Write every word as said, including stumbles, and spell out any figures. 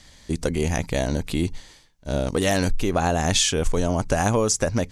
itt a gé há ká elnöki vagy elnökké válás folyamatához, tehát meg